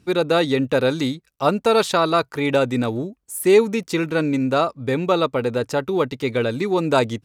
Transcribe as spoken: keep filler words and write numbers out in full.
ಸಾವಿರದ ಎಂಟರಲ್ಲಿ, ಅಂತರ-ಶಾಲಾ ಕ್ರೀಡಾ ದಿನವು ಸೇವ್ ದಿ ಚಿಲ್ಡ್ರನ್ನಿಂದ ಬೆಂಬಲ ಪಡೆದ ಚಟುವಟಿಕೆಗಳಲ್ಲಿ ಒಂದಾಗಿತ್ತು.